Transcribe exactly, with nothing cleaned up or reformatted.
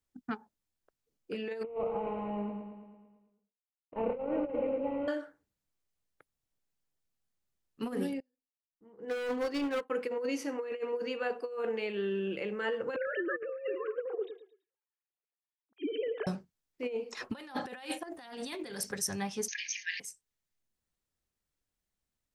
Ajá. Y luego a, a Romy me ayuda. Moody. No, no, Moody no, porque Moody se muere. Moody va con el, el mal. Bueno, sí. Bueno, pero ahí falta alguien de los personajes principales.